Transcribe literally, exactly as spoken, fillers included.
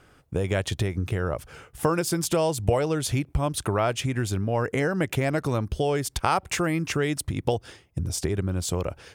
They got you taken care of. Furnace installs, boilers, heat pumps, garage heaters, and more. Air Mechanical employs top-trained tradespeople in the state of Minnesota.